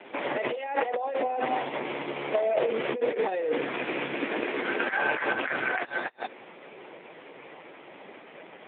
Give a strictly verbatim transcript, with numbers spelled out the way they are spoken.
erklärt, erläutert äh, und mitgeteilt.